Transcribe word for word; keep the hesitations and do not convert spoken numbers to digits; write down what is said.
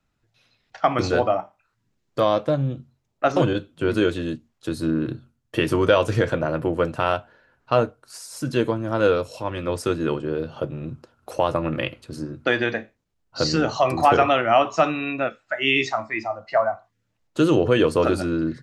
他们说的啦。对啊，但但我觉但是，得觉得这嗯，游戏就是撇除掉这个很难的部分，它它的世界观跟它的画面都设计的我觉得很夸张的美，就是对对对，是很很独特。夸张的，然后真的非常非常的漂亮，就是我会有时候就真的。是